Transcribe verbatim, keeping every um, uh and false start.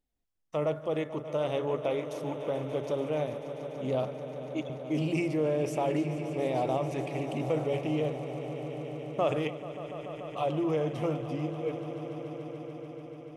सड़क पर एक कुत्ता है, वो टाइट सूट पहनकर चल रहा है, या एक बिल्ली जो है साड़ी में आराम से खिड़की पर बैठी है, और एक आलू है जो जीन में